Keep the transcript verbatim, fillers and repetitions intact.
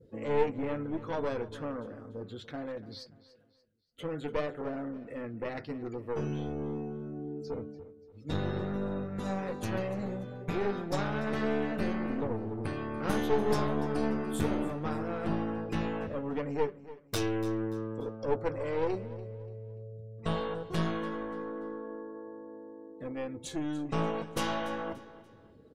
again, we call that a turnaround. That just kind of just turns it back around and back into the verse. So, night train is wide and low. I'm so lonesome, and we're gonna hit open A, and then two,